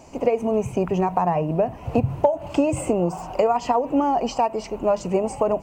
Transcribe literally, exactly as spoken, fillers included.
três municípios na Paraíba e pouquíssimos, eu acho que a última estatística que nós tivemos foram